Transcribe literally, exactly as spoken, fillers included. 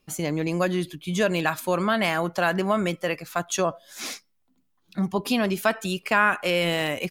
sì, nel mio linguaggio di tutti i giorni la forma neutra, devo ammettere che faccio un pochino di fatica e, e